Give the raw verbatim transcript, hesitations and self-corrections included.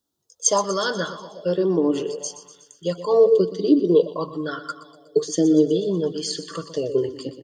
Ця влада – переможець, якому потрібні, однак, усе нові й нові супротивники.